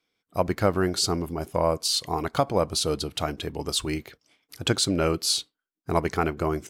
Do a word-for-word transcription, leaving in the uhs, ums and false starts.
I'll be covering some of my thoughts on a couple episodes of Timetable this week. I took some notes, and I'll be kind of going